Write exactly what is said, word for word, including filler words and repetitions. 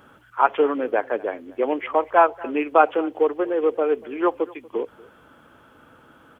আচরণে দেখা যায়নি। যেমন সরকার নির্বাচন করবেন এ ব্যাপারে দৃঢ় প্রতিজ্ঞ,